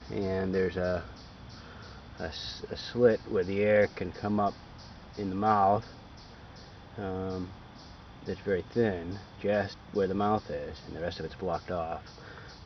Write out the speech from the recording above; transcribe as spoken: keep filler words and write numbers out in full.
and there's a, a, a slit where the air can come up in the mouth. Um, that's very thin, just where the mouth is, and the rest of it's blocked off.